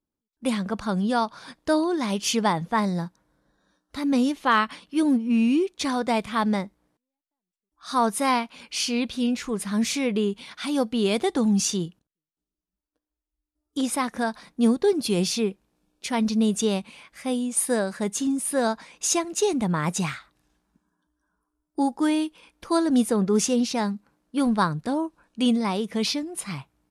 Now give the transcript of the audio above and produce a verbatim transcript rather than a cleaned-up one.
两个朋友都来吃晚饭了，他没法用鱼招待他们。好在食品储藏室里还有别的东西。伊萨克·牛顿爵士穿着那件黑色和金色相间的马甲。乌龟托勒密总督先生用网兜拎来一颗生菜，